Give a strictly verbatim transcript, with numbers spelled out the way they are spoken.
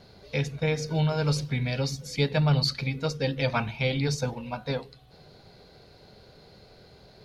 Este es uno de los primeros siete manuscritos del Evangelio según Mateo.